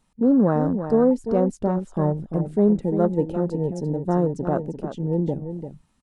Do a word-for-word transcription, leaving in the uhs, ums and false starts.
Meanwhile, Meanwhile Doris danced off home and framed her lovely countenance in the vines about the kitchen window.